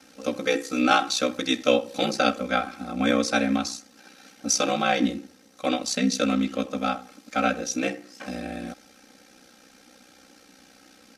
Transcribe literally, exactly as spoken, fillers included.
特別な食事とコンサートが催されます。その前にこの聖書の御言葉からですね、えー